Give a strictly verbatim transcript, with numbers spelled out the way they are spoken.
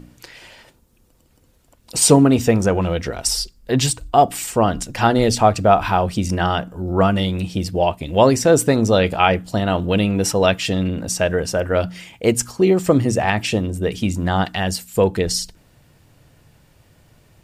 So many things I want to address. Just up front, Kanye has talked about how he's not running, he's walking. While he says things like, I plan on winning this election, et cetera, et cetera, it's clear from his actions that he's not as focused